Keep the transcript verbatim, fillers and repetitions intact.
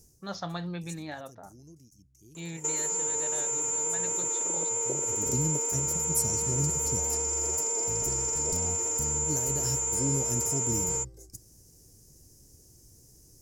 उतना समझ में भी नहीं आ रहा था कि डीएसए वगैरह मैंने कुछ Dinge mit einfachen Zeichnungen erklärt. Leider hat Bruno ein Problem.